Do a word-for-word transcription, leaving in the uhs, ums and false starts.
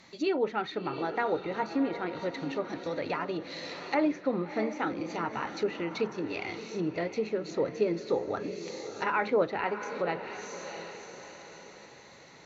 业务上是忙了，但我觉得他心理上也会承受很多的压力。Alex 跟我们分享一下吧，就是这几年你的这些所见所闻，而且我这 Alex 过来。